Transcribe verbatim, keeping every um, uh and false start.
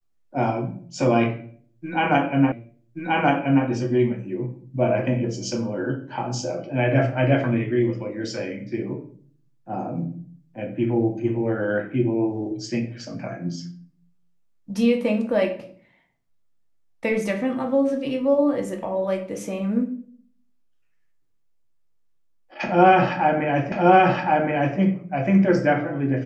Um, so like, I'm not, I'm not, I'm not, I'm not disagreeing with you, but I think it's a similar concept, and I def, I definitely agree with what you're saying too. Um, and people, people are, people stink sometimes. Do you think like there's different levels of evil? Is it all like the same? Uh, I mean, I, th- uh, I mean, I think, I think there's definitely